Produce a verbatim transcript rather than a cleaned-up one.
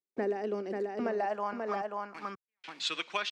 So the question